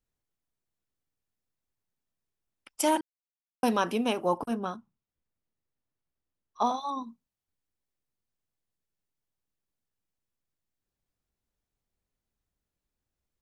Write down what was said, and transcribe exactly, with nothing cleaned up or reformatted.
加拿大贵吗？比美国贵吗？哦，